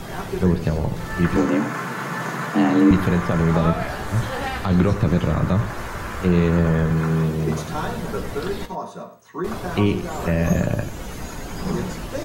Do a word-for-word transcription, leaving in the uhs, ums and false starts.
Lo portiamo qui più eh, il differenziale che dà a Grotta Ferrata e, e eh,